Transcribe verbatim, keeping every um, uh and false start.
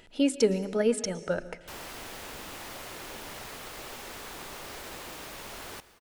He's doing a Blaisdell book.